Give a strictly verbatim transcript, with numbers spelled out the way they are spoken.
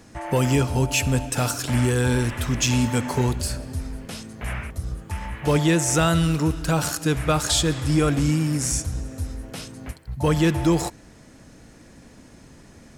با یه حکم تخلیه تو جیب کت، با یه زن رو تخت بخش دیالیز، با یه دختر